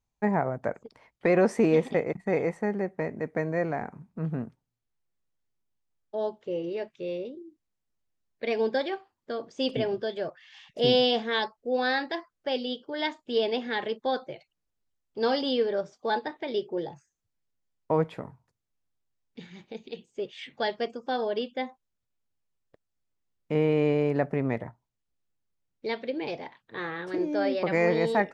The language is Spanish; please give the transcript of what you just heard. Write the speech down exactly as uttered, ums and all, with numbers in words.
es Avatar. Pero sí, ese, ese, ese depe- depende de la... ujú. Ok, ok. Pregunto yo. To- Sí, Sí, pregunto yo. sí. Eh, ajá, ¿cuántas películas tiene Harry Potter? No libros, ¿cuántas películas? Ocho. Sí, ¿cuál fue tu favorita? Eh, la primera. La primera. Ah, bueno, Sí, todavía era porque muy, exacto.